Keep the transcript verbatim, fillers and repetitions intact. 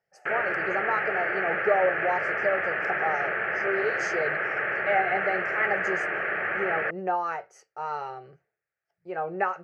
It's funny because I'm not gonna, you know, go and watch the character uh, creation and, and then kind of just, you know, not, um, you know, not